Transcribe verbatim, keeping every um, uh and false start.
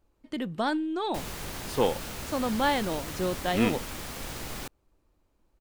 ってる版のそうその前の状態を、うん